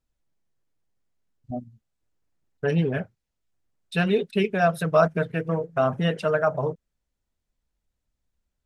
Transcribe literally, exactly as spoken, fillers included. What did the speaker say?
हाँ, सही है। चलिए ठीक है, आपसे बात करके तो काफी अच्छा लगा, बहुत